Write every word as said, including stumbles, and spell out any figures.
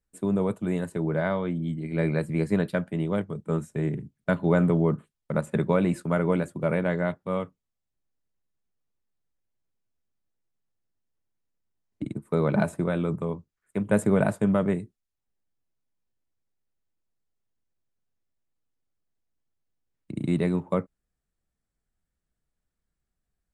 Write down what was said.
segundo puesto lo tienen asegurado y la clasificación a Champions igual, pues entonces están jugando por, por hacer goles y sumar goles a su carrera cada jugador. Y fue golazo igual los dos. Siempre hace golazo Mbappé. Y yo diría que un jugador